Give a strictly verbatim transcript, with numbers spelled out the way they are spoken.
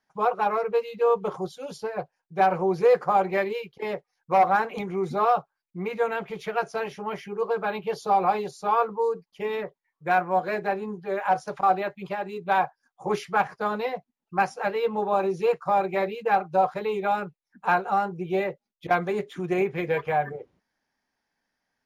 اعتبار قرار بدید و به خصوص در حوزه کارگری که واقعا این روزا میدونم که چقدر سر شما شلوغه، برای اینکه سالهای سال بود که در واقع در این عرصه فعالیت میکردید و خوشبختانه مسئله مبارزه کارگری در داخل ایران الان دیگه جنبه توده‌ای پیدا کرده.